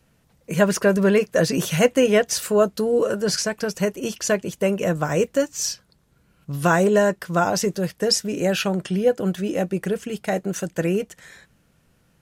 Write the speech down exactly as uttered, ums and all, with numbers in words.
Ich habe es gerade überlegt, also ich hätte jetzt, vor du das gesagt hast, hätte ich gesagt, ich denke, er weitet's, weil er quasi durch das, wie er jongliert und wie er Begrifflichkeiten verdreht,